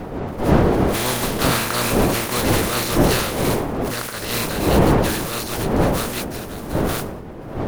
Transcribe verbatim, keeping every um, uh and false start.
ngo ibibazo byabo by'akarengane ibyo bibazo bikaba bigaragara